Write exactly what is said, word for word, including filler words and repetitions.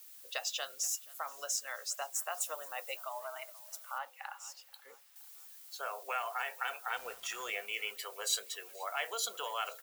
suggestions from listeners. That's that's really my big goal related to this podcast. So, well, I, I'm I'm with Julia needing to listen to more. I listen to a lot of